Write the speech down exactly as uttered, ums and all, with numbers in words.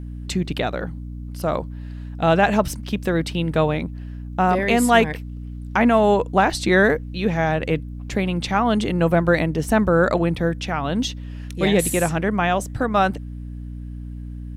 two together. So uh, that helps keep the routine going. Um, Very and smart. Like, I know last year you had a training challenge in November and December, a winter challenge where yes. you had to get one hundred miles per month.